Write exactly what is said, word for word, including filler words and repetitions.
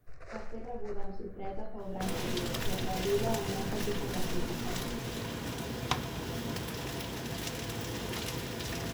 Per ser rebuda amb sorpresa fa un gran feliç i es relliga amb una petita crítica.